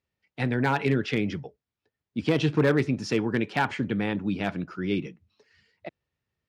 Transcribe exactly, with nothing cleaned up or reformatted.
and they're not interchangeable. You can't just put everything to say we're going to capture demand we haven't created.